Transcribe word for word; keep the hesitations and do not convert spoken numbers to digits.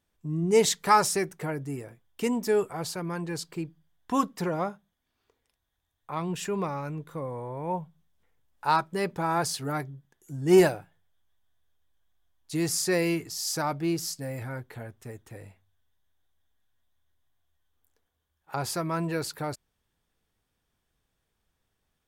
निष्कासित कर दिया, किंतु असमंजस की पुत्र अंशुमान को अपने पास रख लिया, जिससे सभी स्नेह करते थे। असमंजस का